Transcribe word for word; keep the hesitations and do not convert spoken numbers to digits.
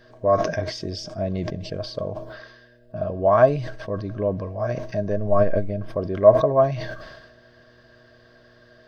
what axis I need in here. So uh, Y for the global Y, and then Y again for the local Y.